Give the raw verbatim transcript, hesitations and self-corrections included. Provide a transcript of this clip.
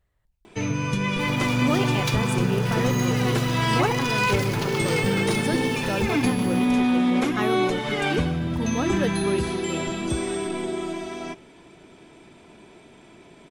মই এটা জুৰিৰ পাৰত বহি বৰ আনন্দ অনুভৱ কৰোঁ য'ত শীতল বতাহ বলি থাকে আৰু মোৰ পিঠিত কোমল ৰ'দ পৰি থাকে।